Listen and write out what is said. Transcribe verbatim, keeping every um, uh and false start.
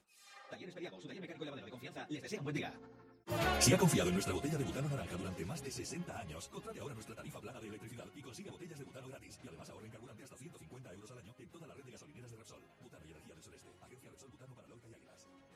Talleres Periago, su taller mecánico y lavadero de confianza, les desea un buen día. Si ha confiado en nuestra botella de butano naranja durante más de sesenta años, contrate ahora nuestra tarifa plana de electricidad y consiga botellas de butano gratis. Y además ahorre en carburante hasta ciento cincuenta euros al año en toda la red de gasolineras de Repsol. Butano y energía del sureste. Agencia Repsol Butano para Lorca y Águilas.